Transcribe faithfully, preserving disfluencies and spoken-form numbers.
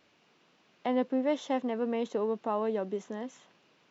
and the previous chef never managed to overpower your business